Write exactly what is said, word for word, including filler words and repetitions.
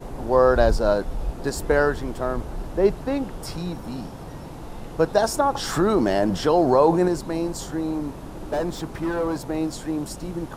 word as a disparaging term, they think T V. But that's not true, man. Joe Rogan is mainstream. Ben Shapiro is mainstream. Stephen